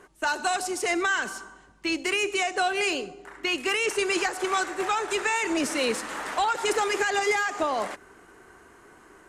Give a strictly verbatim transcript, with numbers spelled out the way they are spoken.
θα δώσει σε εμάς την τρίτη εντολή, την κρίσιμη για σχηματισμών κυβέρνησης, όχι στο Μιχαλολιάκο.